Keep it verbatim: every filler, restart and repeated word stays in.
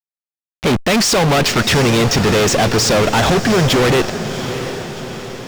Hey, thanks so much for tuning in to today's episode. I hope you enjoyed it.